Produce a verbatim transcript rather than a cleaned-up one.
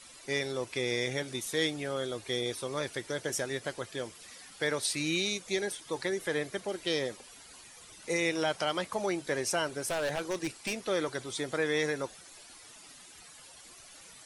en lo que es el diseño, en lo que son los efectos especiales y esta cuestión. Pero sí tiene su toque diferente porque eh, la trama es como interesante, ¿sabes? Es algo distinto de lo que tú siempre ves, de lo